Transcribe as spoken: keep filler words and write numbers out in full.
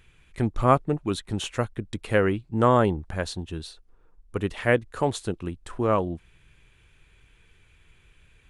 The compartment was constructed to carry nine passengers, but it had constantly twelve.